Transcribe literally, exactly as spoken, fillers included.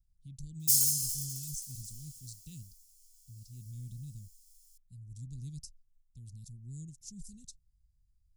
He told me the year before last that his wife was dead, and that he had married another. And would you believe it? There is not a word of truth in it.